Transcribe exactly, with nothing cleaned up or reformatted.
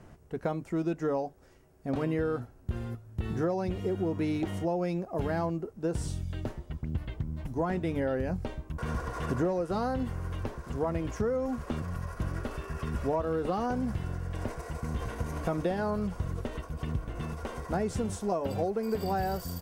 to come through the drill, and when you're drilling it will be flowing around this grinding area. The drill is on, it's running true, water is on, come down, nice and slow, holding the glass.